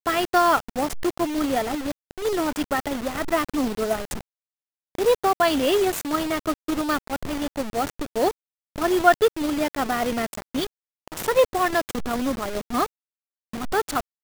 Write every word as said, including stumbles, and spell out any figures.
तपाईँ त वस्तुको मूल्यलाई यति नजिकबाट याद राख्नु हुँदो रहेछ। फेरि तपाईँले यस महिनाको सुरुमा पठाइएको वस्तुको परिवर्तित मूल्यका बारेमा चाहिँ कसरी पढ्न छुटाउनु भयो? म त छक्क